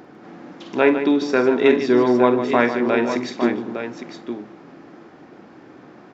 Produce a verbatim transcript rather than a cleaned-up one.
nine two seven eight zero one five nine six two.